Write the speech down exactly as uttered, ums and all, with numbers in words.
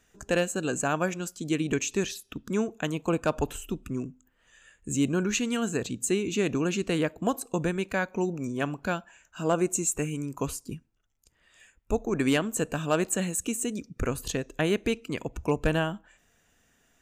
které se dle závažnosti dělí do čtyř stupňů a několika podstupňů. Zjednodušeně lze říci, že je důležité, jak moc obemyká kloubní jamka hlavici stehenní kosti. Pokud v jamce ta hlavice hezky sedí uprostřed a je pěkně obklopená,